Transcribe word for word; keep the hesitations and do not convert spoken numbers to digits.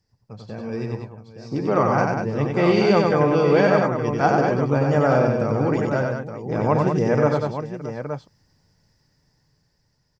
O sea, me dijo, sí, pero nada, tienes que ir aunque no te duela, porque tal, eso daña la dentadura y tal. Y amor, si tienes razón, si tienes razón.